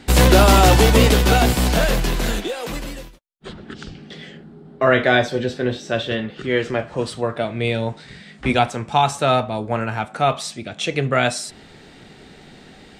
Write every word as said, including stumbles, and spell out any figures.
Alright guys, so I just finished the session. Here's my post-workout meal. We got some pasta, about one and a half cups. We got chicken breasts.